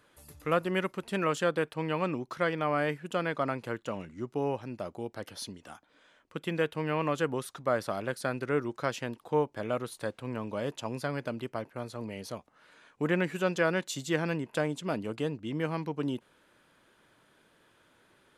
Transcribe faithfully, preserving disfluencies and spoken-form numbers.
블라디미르 푸틴 러시아 대통령은 우크라이나와의 휴전에 관한 결정을 유보한다고 밝혔습니다. 푸틴 대통령은 어제 모스크바에서 알렉산드르 루카셴코 벨라루스 대통령과의 정상회담 뒤 발표한 성명에서 우리는 휴전 제안을 지지하는 입장이지만 여기엔 미묘한 부분이